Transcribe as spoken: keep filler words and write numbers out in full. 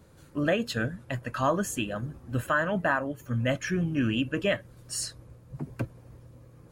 Later, at the Colosseum, the final battle for Metru Nui begins.